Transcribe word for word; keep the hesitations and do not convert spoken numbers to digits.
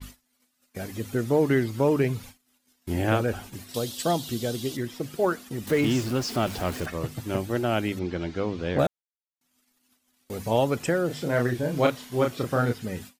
Got to get their voters voting. Yeah, it's like Trump. You got to get your support, your base. Please, let's not talk about. No, we're not even going to go there. Well, with all the tariffs and everything, what's what's the furnace made?